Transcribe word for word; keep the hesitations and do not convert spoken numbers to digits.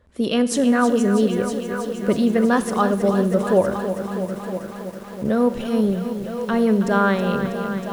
The answer now was immediate, but even less audible than before. No pain. I am dying.